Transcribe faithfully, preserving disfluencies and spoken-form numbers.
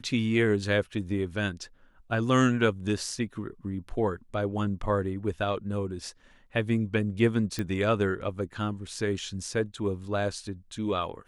Two years after the event, I learned of this secret report by one party without notice, having been given to the other of a conversation said to have lasted two hours.